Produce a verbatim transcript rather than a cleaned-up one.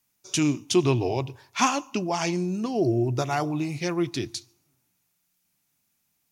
to, to the Lord, how do I know that I will inherit it?